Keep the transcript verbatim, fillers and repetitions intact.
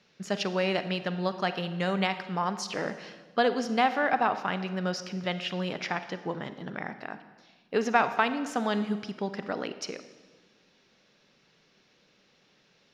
in such a way that made them look like a no-neck monster, but it was never about finding the most conventionally attractive woman in America. It was about finding someone who people could relate to.